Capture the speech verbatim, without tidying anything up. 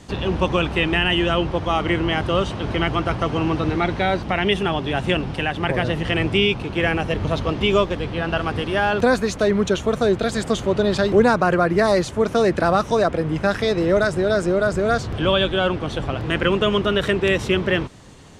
Un poco el que me han ayudado un poco a abrirme a todos, el que me ha contactado con un montón de marcas. Para mí es una motivación, que las marcas Joder. se fijen en ti, que quieran hacer cosas contigo, que te quieran dar material. Detrás de esto hay mucho esfuerzo, detrás de estos fotones hay una barbaridad de esfuerzo, de trabajo, de aprendizaje, de horas, de horas, de horas, de horas. Y luego yo quiero dar un consejo a la... Me pregunta un montón de gente siempre...